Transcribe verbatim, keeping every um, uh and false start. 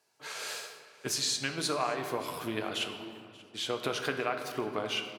Es ist nicht mehr so einfach wie auch schon. Du hast keinen Direktflug, weißt du?